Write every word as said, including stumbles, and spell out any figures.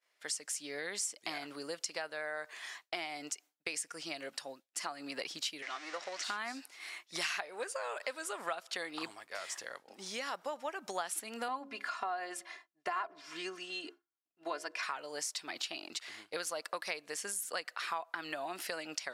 for six years yeah. and we lived together, and basically he ended up told, telling me that he cheated on me the whole time. Yeah, it was a it was a rough journey. Oh my God, it's terrible. Yeah, but what a blessing though, because that really was a catalyst to my change. Mm-hmm. It was like, okay, this is like how I know I'm feeling terrible